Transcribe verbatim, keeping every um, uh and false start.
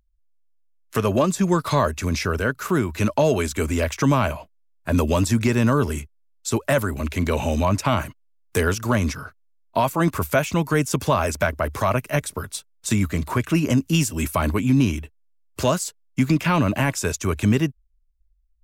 For the ones who work hard to ensure their crew can always go the extra mile, and the ones who get in early so everyone can go home on time, there's Grainger, offering professional-grade supplies backed by product experts so you can quickly and easily find what you need. Plus, you can count on access to a committed